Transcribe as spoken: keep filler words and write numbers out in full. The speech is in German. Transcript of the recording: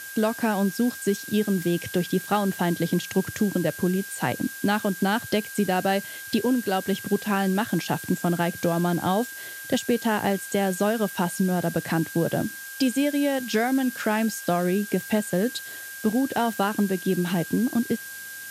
locker und sucht sich ihren Weg durch die frauenfeindlichen Strukturen der Polizei. Nach und nach deckt sie dabei die unglaublich brutalen Machenschaften von Raik Dorman auf, der später als der Säurefassmörder bekannt wurde. Die Serie German Crime Story Gefesselt beruht auf wahren Begebenheiten und ist